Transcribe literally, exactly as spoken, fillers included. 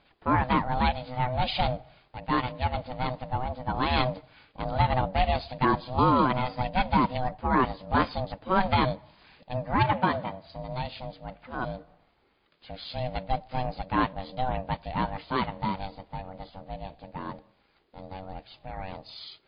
Part of that related to their mission that God had given to them to go into the land and live in obedience to God's law. And as they did that, he would pour out his blessings upon them in great abundance, and the nations would come to see the good things that God was doing. But the other side of that is that they were disobedient to God, and they would experience